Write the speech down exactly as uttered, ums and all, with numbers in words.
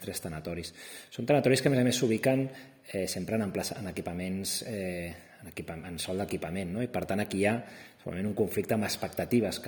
tres tanatoris. Són tanatoris que, a més a més, s'ubiquen eh, sempre en, en equipaments, eh, en, equipament, en sol d'equipament, no? I per tant aquí hi ha segurament un conflicte amb expectatives que